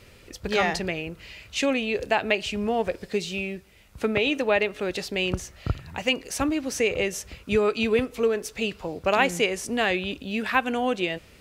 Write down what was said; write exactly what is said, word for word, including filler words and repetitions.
it's become yeah. to mean. Surely you, that makes you more of it, because you, for me, the word influencer just means, I think some people see it as you're, you influence people, but mm. I see it as, no, you, you have an audience.